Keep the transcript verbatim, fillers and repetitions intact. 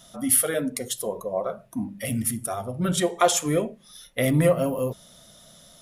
diferente que a que estou agora, como é inevitável, mas eu acho eu, é meu, é,